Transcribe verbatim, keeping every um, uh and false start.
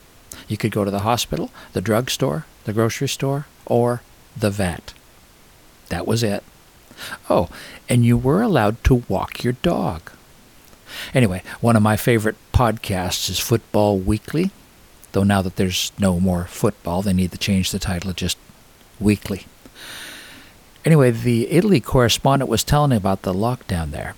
You could go to the hospital, the drugstore, the grocery store, or the vet. That was it. Oh, and you were allowed to walk your dog. Anyway, one of my favorite podcasts is Football Weekly, though now that there's no more football, they need to change the title to just Weekly. Anyway, the Italy correspondent was telling me about the lockdown there.